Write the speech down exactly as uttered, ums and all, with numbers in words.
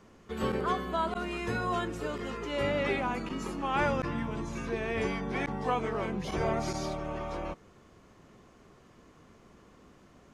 I'll follow you until the day I can smile at you and say, Big brother, I'm just